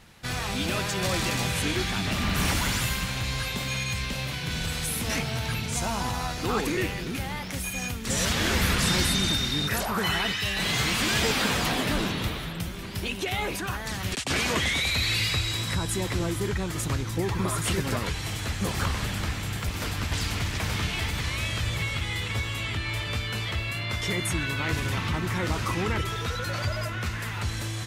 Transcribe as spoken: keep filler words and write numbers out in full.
命乞いでもするかね。さあどう出る？覚悟がある。いけ！活躍はイゼルカント様に報告させてもらおう。決意のない者が歯向かえばこうなる。